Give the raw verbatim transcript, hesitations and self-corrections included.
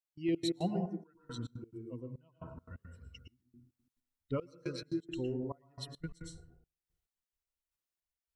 He is only the representative of another branch, does as he is told by his principal.